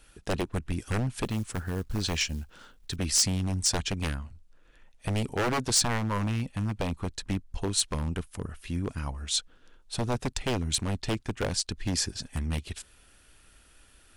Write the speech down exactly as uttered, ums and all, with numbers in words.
that it would be unfitting for her position to be seen in such a gown, and he ordered the ceremony and the banquet to be postponed for a few hours, so that the tailors might take the dress to pieces and make it